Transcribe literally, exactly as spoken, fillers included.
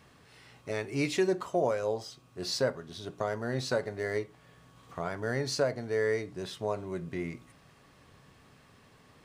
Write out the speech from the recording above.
And each of the coils is separate. This is a primary and secondary. Primary and secondary. This one would be